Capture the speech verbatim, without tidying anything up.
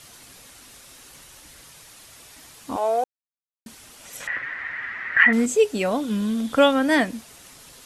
어, 간식이요? 음, 그러면은